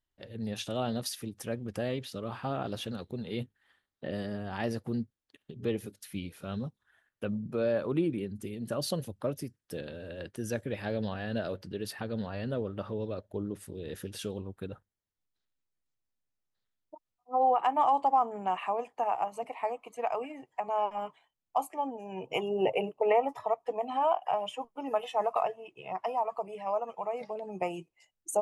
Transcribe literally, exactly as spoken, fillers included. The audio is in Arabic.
اني اشتغل على نفسي في التراك بتاعي بصراحة، علشان اكون ايه، آه عايز اكون بيرفكت فيه، فاهمة؟ طب آه، قولي لي، انت انت اصلا فكرتي ت- تذاكري حاجة معينة او تدرسي حاجة معينة، ولا هو بقى كله في في الشغل وكده؟ هو انا اه طبعا حاولت اذاكر حاجات كتيره قوي. انا اصلا ال الكليه اللي اتخرجت منها، آه، شغلي ماليش علاقه اي اي علاقه بيها، ولا من قريب ولا من بعيد.